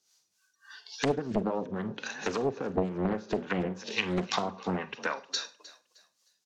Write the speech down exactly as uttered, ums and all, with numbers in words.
Urban development has also been most advanced in the Parkland Belt.